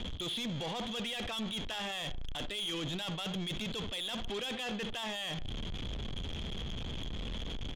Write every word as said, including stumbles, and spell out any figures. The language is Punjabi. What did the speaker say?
ਤੁਸੀਂ ਬਹੁਤ ਵਧੀਆ ਕੰਮ ਕੀਤਾ ਹੈ ਅਤੇ ਯੋਜਨਾਬੱਧ ਮਿਤੀ ਤੋਂ ਪਹਿਲਾਂ ਪੂਰਾ ਕਰ ਦਿੱਤਾ ਹੈ।